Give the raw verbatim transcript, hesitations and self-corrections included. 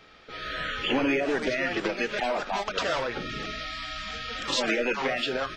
One of the other advantages of this helicopter. Momentarily. One of the other advantages.